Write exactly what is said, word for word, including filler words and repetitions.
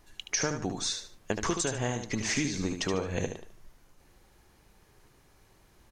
trembles, and puts a hand confusedly to her head.